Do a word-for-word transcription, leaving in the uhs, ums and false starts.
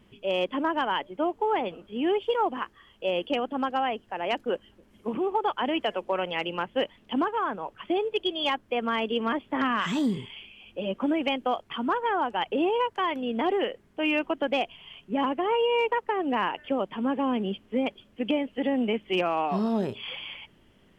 えー、多摩川児童公園自由広場、えー、京王多摩川駅から約ごふんほど歩いたところにあります多摩川の河川敷にやってまいりました。はい、えー、このイベント、多摩川が映画館になるということで、野外映画館が今日多摩川に出演、出現するんですよ。はい、